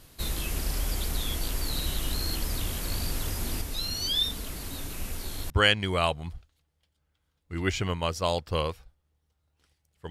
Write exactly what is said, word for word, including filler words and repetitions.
Brand new album. We wish him a mazal tov from